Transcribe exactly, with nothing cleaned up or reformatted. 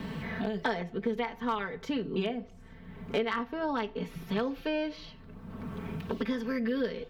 us. us because that's hard too. Yes. And I feel like it's selfish because we're good.